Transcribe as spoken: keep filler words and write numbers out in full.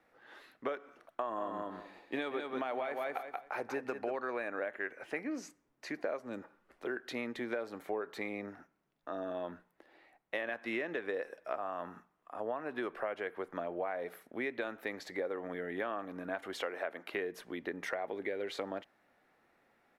But, um, you know, but my wife, I, I did the Borderland record. I think it was two thousand thirteen, two thousand fourteen. Um, and at the end of it, um, I wanted to do a project with my wife. We had done things together when we were young, and then after we started having kids, we didn't travel together so much.